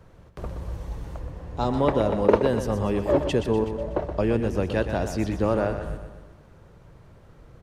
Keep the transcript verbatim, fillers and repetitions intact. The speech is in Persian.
اما در مورد انسان‌های خوب چطور؟ آیا نزاکت تأثیری دارد؟